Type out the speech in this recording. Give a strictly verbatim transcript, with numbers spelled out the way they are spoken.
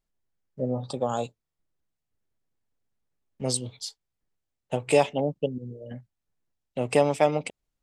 يعني محتاجة معايا. مظبوط. لو كده احنا ممكن، لو كده فعلا ممكن